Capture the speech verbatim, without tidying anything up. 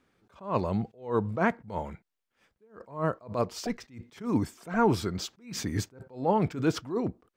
column, or backbone. There are about sixty-two thousand species that belong to this group.